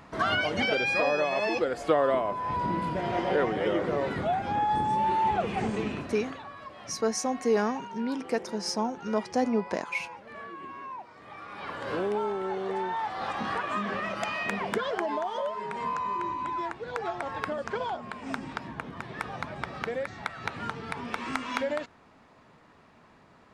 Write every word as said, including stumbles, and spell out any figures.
Oh, you better start go, off. Man. You better start off. There we there go. soixante et un mille quatre cents Mortagne-au-Perche. Oh. Go, Ramon! You did real well off the curve. Come on! Finish. Finish.